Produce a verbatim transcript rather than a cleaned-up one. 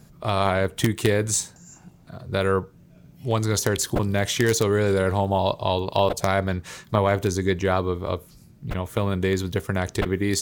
Uh, I have two kids uh, that are, one's going to start school next year, so really they're at home all, all, all the time. And my wife does a good job of, of, you know, filling in days with different activities.